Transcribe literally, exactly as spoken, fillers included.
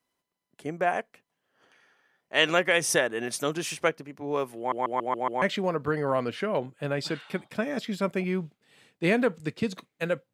came back. And like I said, and it's no disrespect to people who have won, won, won, won, won. I actually want to bring her on the show. And I said, can, can I ask you something? You, they end up, the kids end up